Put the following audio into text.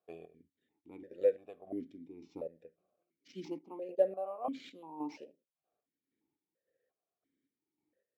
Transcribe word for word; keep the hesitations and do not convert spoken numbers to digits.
eh, la, la ritengo molto interessante. Sì, se trovi il gambero rosso, sì.